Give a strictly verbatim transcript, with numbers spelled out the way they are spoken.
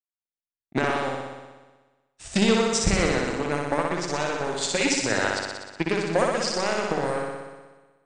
Now, Thiel's hand went on Marcus Lattimore's face mask because Marcus Lattimore